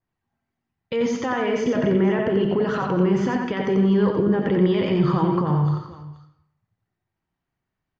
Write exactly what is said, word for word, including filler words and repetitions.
Esta es la primera película japonesa que ha tenido una premiere en Hong Kong.